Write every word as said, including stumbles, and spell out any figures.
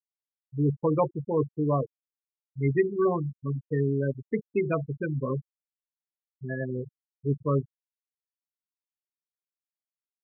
He was pulled up before two hours. He didn't run until uh, the sixteenth of December, uh, which was